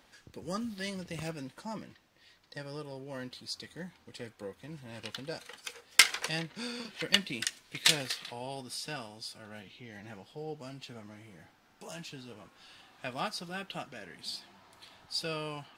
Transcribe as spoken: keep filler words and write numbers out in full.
But one thing that they have in common, they have a little warranty sticker, which I've broken and I've opened up. And they're empty because all the cells are right here, and I have a whole bunch of them right here. Bunches of them. I have lots of laptop batteries. So